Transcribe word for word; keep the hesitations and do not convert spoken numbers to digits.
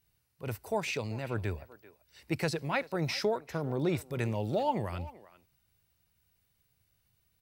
But of course you'll never do it, because it might bring short-term relief, but in the long run,